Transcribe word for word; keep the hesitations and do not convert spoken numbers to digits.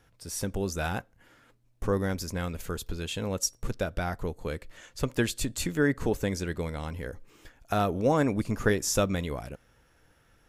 It's as simple as that. Programs is now in the first position. Let's put that back real quick. So there's two, two very cool things that are going on here. Uh, one, we can create submenu items.